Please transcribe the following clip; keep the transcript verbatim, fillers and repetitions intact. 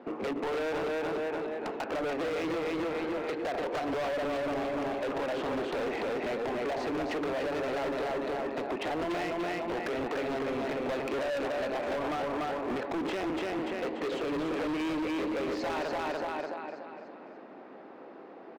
el poder a través de ellos está tocando ahora el corazón de ustedes. Me complace mucho que vayan desde el auto escuchándome, porque entren en cualquiera de las plataformas, me escuchen. Este, soy muy feliz de pensar